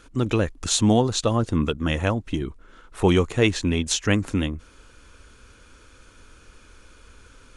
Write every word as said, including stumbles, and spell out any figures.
neglect the smallest item that may help you, for your case needs strengthening.